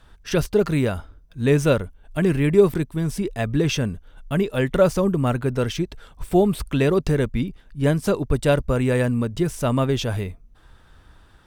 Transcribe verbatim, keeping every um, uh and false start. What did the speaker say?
शस्त्रक्रिया, लेसर आणि रेडिओफ्रिक्वेन्सी ॲब्लेशन आणि अल्ट्रासाऊंड मार्गदर्शित फोम स्क्लेरोथेरपी यांचा उपचार पर्यायांमध्ये समावेश आहे.